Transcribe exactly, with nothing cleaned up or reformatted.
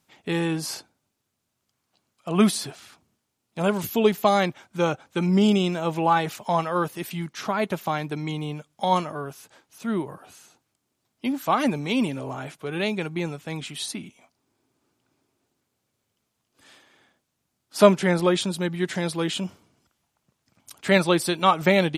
is elusive. You'll never fully find the, the meaning of life on earth if you try to find the meaning on earth through earth. You can find the meaning of life, but it ain't going to be in the things you see. Some translations, maybe your translation, translates it not vanity,